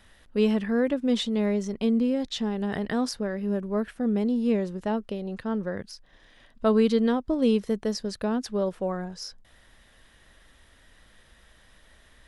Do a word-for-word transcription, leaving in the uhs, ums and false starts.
We had heard of missionaries in India, China, and elsewhere who had worked for many years without gaining converts, but we did not believe that this was God's will for us.